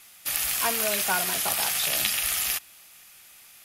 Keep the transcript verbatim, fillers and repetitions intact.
I'm really proud of myself, actually.